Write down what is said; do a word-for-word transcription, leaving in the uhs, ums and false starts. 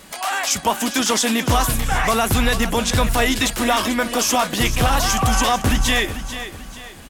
J'suis pas foutu, j'enchaîne les passes. Dans la zone y'a des bandits comme Faïd et j'peux la rue même quand j'suis habillé classe. J'suis toujours impliqué.